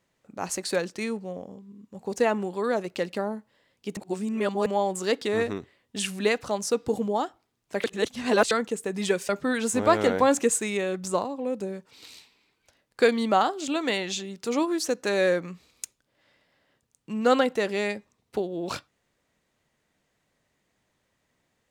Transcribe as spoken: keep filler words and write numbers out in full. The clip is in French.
ma sexualité ou mon, mon côté amoureux avec quelqu'un qui était au vie de moi. Moi, on dirait que mm-hmm. je voulais prendre ça pour moi. Fait que qu'il y avait quelqu'un que c'était déjà fait un peu. Je sais ouais, pas à quel ouais. point est-ce que c'est euh, bizarre, là, de... comme image, là, mais j'ai toujours eu cette euh, non-intérêt pour